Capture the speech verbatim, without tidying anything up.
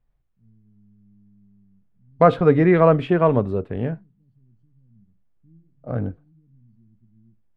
Başka da geriye kalan bir şey kalmadı zaten ya. Aynen.